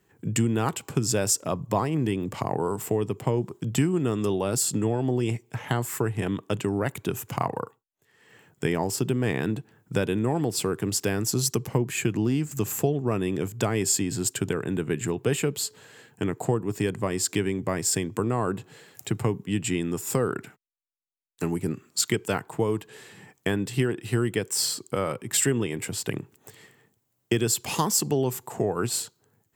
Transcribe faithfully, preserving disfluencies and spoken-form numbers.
do not possess a binding power, for the Pope do nonetheless normally have for him a directive power. They also demand that in normal circumstances the Pope should leave the full running of dioceses to their individual bishops, in accord with the advice given by Saint Bernard to Pope Eugene the Third. And we can skip that quote, and here, here it gets uh, extremely interesting. It is possible, of course,